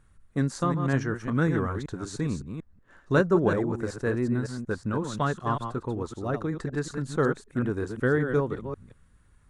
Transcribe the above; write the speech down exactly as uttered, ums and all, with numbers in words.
in some measure familiarized to the scene, led the way with a steadiness that no slight obstacle was likely to disconcert into this very building.